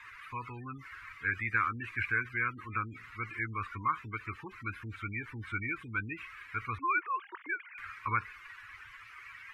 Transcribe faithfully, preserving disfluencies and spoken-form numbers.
Forderungen, äh, die da an mich gestellt werden, und dann wird eben was gemacht und wird geguckt, wenn es funktioniert, funktioniert es, und wenn nicht, wird was Neues ausprobiert. Aber